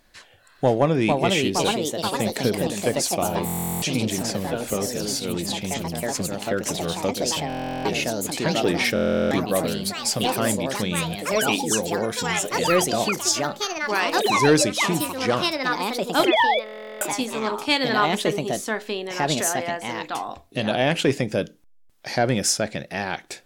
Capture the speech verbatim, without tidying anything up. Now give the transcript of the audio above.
Well, one of the well, issues that, that I think could have been fixed by changing some of the focus, or at least changing some of the characters who were focused on, is potentially show two brothers sometime between eight-year-old orphans and adults. There's a huge jump. Right. There's a huge jump. And I actually think oh. he's a little kid, and then all of a sudden he's surfing in Australia as an adult. And I actually think that having a second act